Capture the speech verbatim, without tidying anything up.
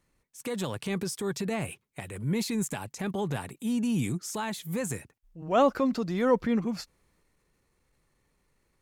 Schedule a campus tour today at admissions.temple.edu slash visit. Welcome to the European Hoops